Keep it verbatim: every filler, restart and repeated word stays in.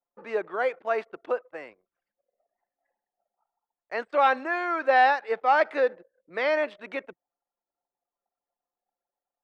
would be a great place to put things. And so I knew that if I could manage to get the